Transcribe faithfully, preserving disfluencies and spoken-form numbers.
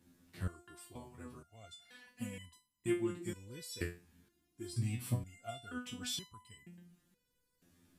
character flow, whatever it was. And it would elicit this need from the other to reciprocate.